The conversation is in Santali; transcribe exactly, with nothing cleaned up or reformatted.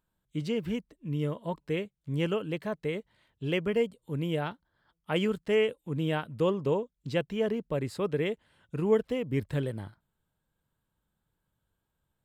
ᱤᱡᱮᱵᱷᱤᱛ ᱱᱤᱭᱟᱹ ᱚᱠᱛᱮ ᱧᱮᱞᱚᱜ ᱞᱮᱠᱟᱛᱮ ᱞᱮᱵᱲᱮᱪ ᱩᱱᱤᱭᱟᱜ ᱟᱹᱭᱩᱨᱛᱮ ᱩᱱᱤᱭᱟᱜ ᱫᱚᱞ ᱫᱚ ᱡᱟᱹᱛᱤᱭᱟᱹᱨᱤ ᱯᱚᱨᱤᱥᱚᱫᱽ ᱨᱮ ᱨᱩᱣᱟᱹᱲᱛᱮ ᱵᱤᱨᱛᱷᱟᱹ ᱞᱮᱱᱟ ᱾